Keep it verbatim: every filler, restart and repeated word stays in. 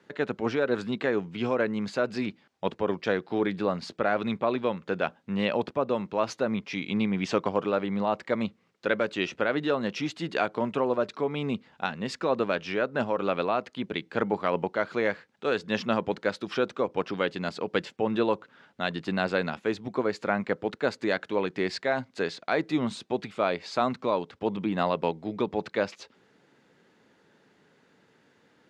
Takéto požiare vznikajú vyhorením sadzí. Odporúčajú kúriť len správnym palivom, teda nie odpadom, plastami či inými vysokohorľavými látkami. Treba tiež pravidelne čistiť a kontrolovať komíny a neskladovať žiadne horľavé látky pri krboch alebo kachliach. To je z dnešného podcastu všetko. Počúvajte nás opäť v pondelok. Nájdete nás aj na facebookovej stránke podcasty Aktuality bodka es ká, cez iTunes, Spotify, SoundCloud, Podbean alebo Google Podcasts.